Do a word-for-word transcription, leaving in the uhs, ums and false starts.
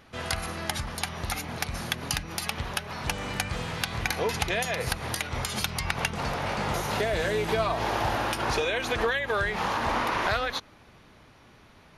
Okay. Okay, there you go. So there's the Gravery. Alex.